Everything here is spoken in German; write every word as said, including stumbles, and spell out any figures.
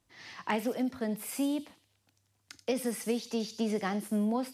Also im Prinzip ist es wichtig, diese ganzen Muster